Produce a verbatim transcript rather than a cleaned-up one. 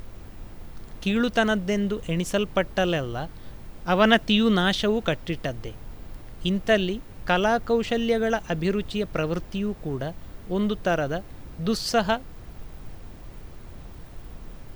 ಕೀಳುತನದ್ದೆಂದು ಎಣಿಸಲ್ಪಟ್ಟಲ್ಲೆಲ್ಲ ಅವನತಿಯೂ ನಾಶವೂ ಕಟ್ಟಿಟ್ಟದ್ದೇ. ಇಂಥಲ್ಲಿ ಕಲಾಕೌಶಲ್ಯಗಳ ಅಭಿರುಚಿಯ ಪ್ರವೃತ್ತಿಯೂ ಕೂಡ ಒಂದು ಥರದ ದುಸ್ಸಹ